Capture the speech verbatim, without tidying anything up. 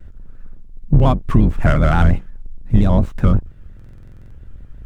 What proof have I? He asked her.